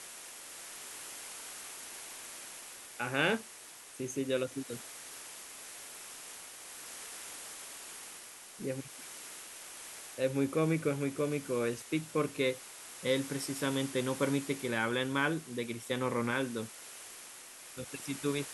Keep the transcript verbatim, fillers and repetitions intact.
Ajá. Sí, sí, yo lo siento. Y es, es muy cómico, es muy cómico Speak porque él precisamente no permite que le hablen mal de Cristiano Ronaldo. No sé si tú viste